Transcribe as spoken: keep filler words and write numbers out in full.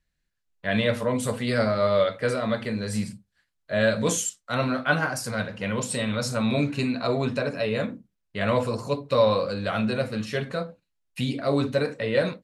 يعني هي فرنسا فيها كذا اماكن لذيذه. آه، بص انا من انا هقسمها لك. يعني بص، يعني مثلا ممكن اول ثلاث ايام، يعني هو في الخطه اللي عندنا في الشركه، في اول ثلاث ايام